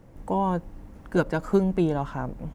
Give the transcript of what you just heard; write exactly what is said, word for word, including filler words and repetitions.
ก็เกือบจะครึ่งปีแล้วครับ